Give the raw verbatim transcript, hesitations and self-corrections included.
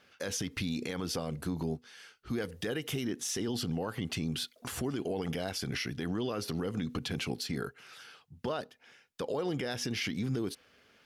S A P, Amazon, Google, who have dedicated sales and marketing teams for the oil and gas industry. They realize the revenue potential is here. But the oil and gas industry, even though it's